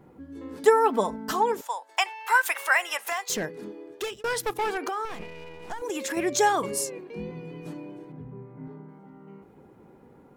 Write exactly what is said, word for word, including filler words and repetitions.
Durable, colorful, and perfect for any adventure. Get yours before they're gone. Only at Trader Joe's.